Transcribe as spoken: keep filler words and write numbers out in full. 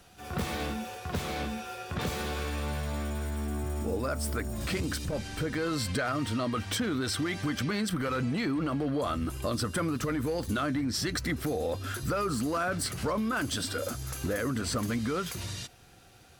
Well, that's the Kinks Pop Pickers down to number two this week, which means we got a new number one. On September the twenty-fourth, nineteen sixty-four, those lads from Manchester, they're into something good.